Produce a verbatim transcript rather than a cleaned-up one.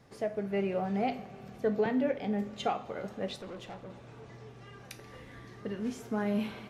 separate video on it. It's a blender and a chopper, vegetable chopper. But at least my